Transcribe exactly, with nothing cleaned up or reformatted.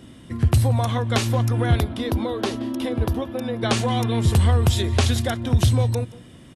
For my hurt, I fuck around and get murdered. Came to Brooklyn and got robbed on some herb shit. Just got through smoking.